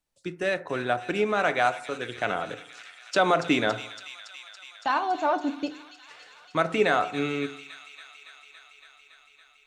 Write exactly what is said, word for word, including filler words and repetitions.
con la prima ragazza del canale. Ciao Martina. Ciao, ciao a tutti. Martina, mh,